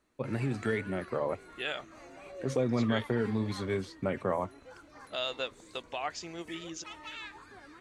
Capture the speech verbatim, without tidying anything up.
Well, no, he was great in Nightcrawler. Yeah. It's like one of my favorite movies of his, Nightcrawler. Uh, the the boxing movie he's